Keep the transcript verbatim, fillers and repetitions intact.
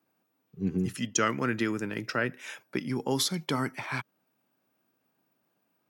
mm-hmm. if you don't want to deal with an egg trait, but you also don't have